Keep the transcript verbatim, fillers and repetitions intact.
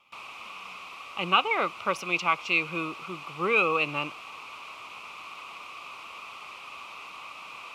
Another person we talked to who who grew and then